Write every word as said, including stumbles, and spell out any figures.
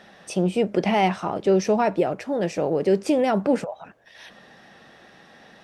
情绪不太好，就说话比较冲的时候，我就尽量不说话。